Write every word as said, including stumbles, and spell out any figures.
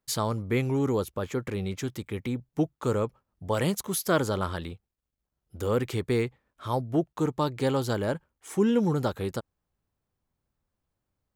सावन बेंगळूर वचपाच्यो ट्रेनीच्यो तिकेटी बूक करप बरेंच कुस्तार जालां हालीं. दर खेपे हांव बूक करपाक गेलों जाल्यार फुल्ल म्हूण दाखयता.